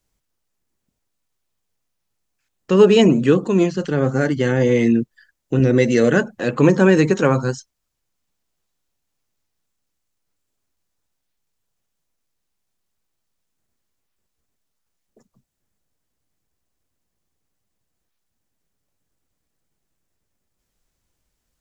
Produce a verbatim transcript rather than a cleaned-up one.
Todo bien, yo comienzo a trabajar ya en una media hora. Eh, coméntame de qué trabajas.